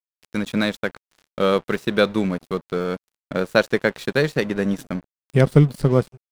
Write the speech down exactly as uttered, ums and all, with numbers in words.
ты начинаешь так э, про себя думать. Вот, э, Саш, ты как считаешь себя гедонистом? Я абсолютно согласен.